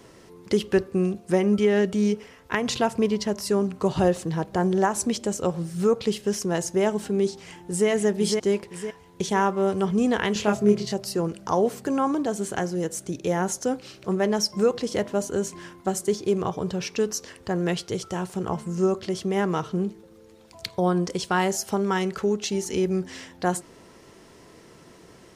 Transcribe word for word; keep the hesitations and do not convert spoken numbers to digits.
dich bitten, wenn dir die Einschlafmeditation geholfen hat, dann lass mich das auch wirklich wissen, weil es wäre für mich sehr, sehr wichtig. Sehr, sehr Ich habe noch nie eine Einschlafmeditation aufgenommen, das ist also jetzt die erste. Und wenn das wirklich etwas ist, was dich eben auch unterstützt, dann möchte ich davon auch wirklich mehr machen. Und ich weiß von meinen Coaches eben, dass